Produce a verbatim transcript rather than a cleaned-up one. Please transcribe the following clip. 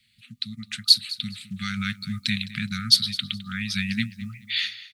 futuro, Trunks do futuro vai lá e corta ele em pedaços e tudo mais, aí ele morre.